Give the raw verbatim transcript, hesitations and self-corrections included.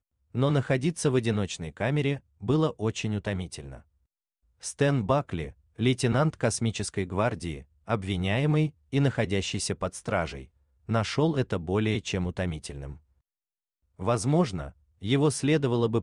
Но находиться в одиночной камере было очень утомительно. Стэн Бакли, лейтенант космической гвардии, обвиняемый и находящийся под стражей, нашел это более чем утомительным. Возможно, его следовало бы